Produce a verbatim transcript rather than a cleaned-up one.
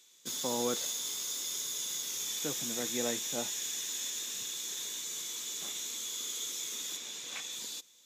forward, stuff in the regulator.